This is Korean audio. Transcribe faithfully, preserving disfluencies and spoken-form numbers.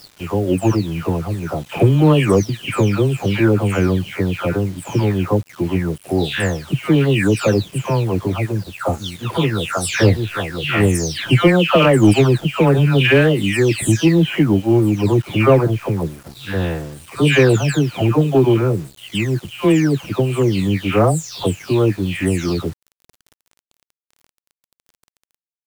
에서 오불은 인정을 합니다. 공무원 여직 기성 등 정부 예산 관련 규정에 따른 이코노미적 요금이었고 네. 집주인은 이에 따라 신청한 것으로 확인됐다. 이코노미였다. 네. 네. 네. 규정에 따라 요금을 책정을 했는데 이게 비즈니스 요금으로 중단을 했던 겁니다. 네. 그런데 사실 정정보도는 이미 숙소의 부정적 이미지가 거추어진 뒤에 이루어졌습니다.